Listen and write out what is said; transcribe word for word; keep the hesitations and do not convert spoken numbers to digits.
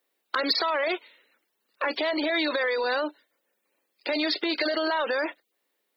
I'm sorry. I can't hear you very well. Can you speak a little louder?